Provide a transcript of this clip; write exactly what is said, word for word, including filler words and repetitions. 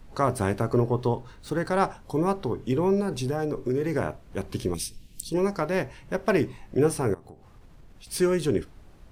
か在宅のこと、それからこの後いろんな時代のうねりがやってきます。その中でやっぱり皆さんがこう必要以上に